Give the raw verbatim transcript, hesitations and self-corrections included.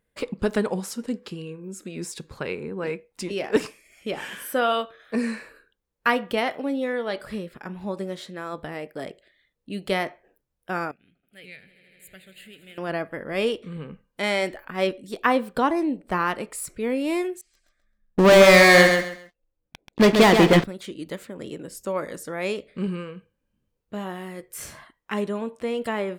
Okay, but then also the games we used to play, like, do you- yeah, yeah. So I get when you're like, okay, if I'm holding a Chanel bag, like, you get um like yeah. special treatment, whatever, right? Mm-hmm. And I I've gotten that experience where, like, yeah, yeah, they definitely treat you differently in the stores, right? Mm-hmm. But I don't think I've